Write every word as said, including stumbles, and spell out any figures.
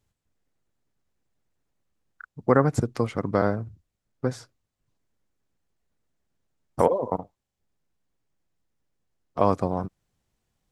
ورمت ستاشر بقى بس. اه اه طبعا.